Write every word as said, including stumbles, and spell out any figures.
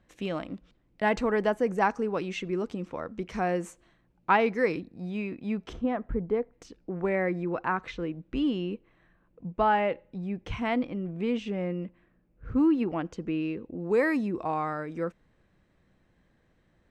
feeling. And I told her that's exactly what you should be looking for, because I agree. You you can't predict where you will actually be, but you can envision who you want to be, where you are, your